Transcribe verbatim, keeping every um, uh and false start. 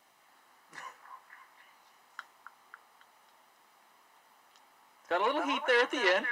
Got a little heat there at the end.